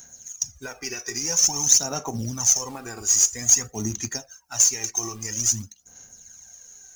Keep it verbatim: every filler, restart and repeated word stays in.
La piratería fue usada como una forma de resistencia política hacia el colonialismo.